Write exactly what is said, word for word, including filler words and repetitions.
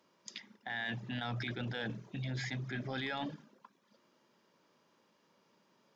and now click on the new simple volume.